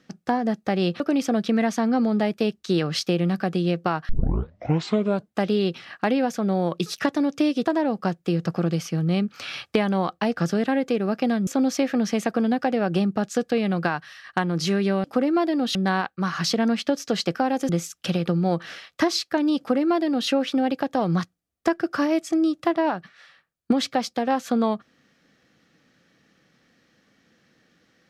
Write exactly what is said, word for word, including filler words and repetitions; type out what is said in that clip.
だったり、特にその木村さんが問題提起をしている中で言えば個性だったり、あるいはその生き方の定義だろうかっていうところですよね。で、あの愛数えられているわけなんです。その政府の政策の中では原発というのがあの重要、これまでのな、まあ、柱の一つとして変わらずですけれども、確かにこれまでの消費のあり方を全く変えずにいたら、もしかしたらその